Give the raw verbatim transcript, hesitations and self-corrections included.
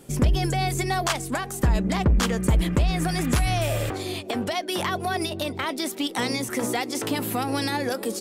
He's making bands in the West, rockstar, Black Beetle type, bands on his bread. And baby, I want it, and I just be honest, cause I just can't front when I look at you.